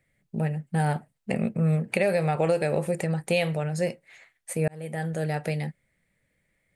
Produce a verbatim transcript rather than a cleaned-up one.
Bueno, nada, em, mm, creo que me acuerdo que vos fuiste más tiempo, no sé si vale tanto la pena.